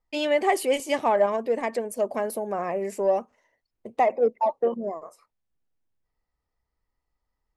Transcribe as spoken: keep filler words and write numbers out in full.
是因为他学习好，然后对他政策宽松吗？还是说带对他都那样？